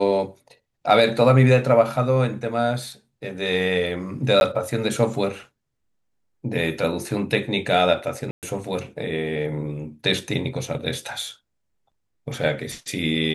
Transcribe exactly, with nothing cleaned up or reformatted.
A ver, toda mi vida he trabajado en temas eh, de, de adaptación de software, de traducción técnica, adaptación de software, eh, testing y cosas de estas. O sea que sí.